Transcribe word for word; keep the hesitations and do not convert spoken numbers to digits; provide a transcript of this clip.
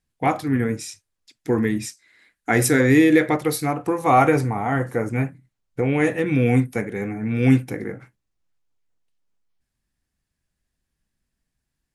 quatro milhões por mês. Aí você vai ver, ele é patrocinado por várias marcas, né? Então é, é muita grana, é muita grana.